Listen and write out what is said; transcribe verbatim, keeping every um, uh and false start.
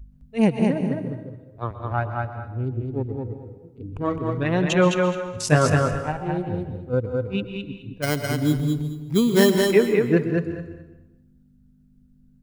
They had the banjo sound